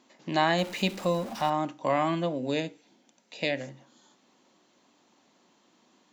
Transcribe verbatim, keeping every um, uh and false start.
Nine people on the ground were killed.